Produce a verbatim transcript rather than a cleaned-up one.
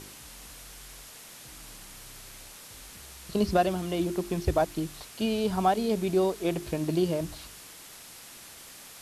लेकिन इस बारे में हमने यूट्यूब टीम से बात की कि हमारी यह वीडियो एड फ्रेंडली है।